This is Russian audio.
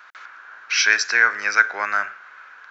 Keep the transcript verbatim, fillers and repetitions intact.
шестеро вне закона